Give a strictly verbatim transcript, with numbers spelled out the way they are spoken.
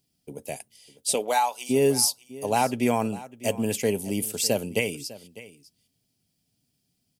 with that. So while he is allowed to be on administrative leave for seven days,